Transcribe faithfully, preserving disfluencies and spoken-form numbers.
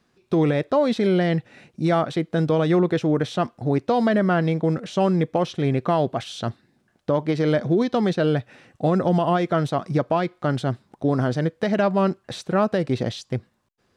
vittuilee toisilleen ja sitten tuolla julkisuudessa huitoo menemään niin kuin sonni posliinikaupassa. Toki sille huitomiselle on oma aikansa ja paikkansa, kunhan se nyt tehdään vaan strategisesti.